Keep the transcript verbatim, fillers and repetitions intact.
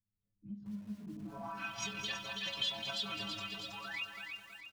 zéro quatre quatre cent personnes.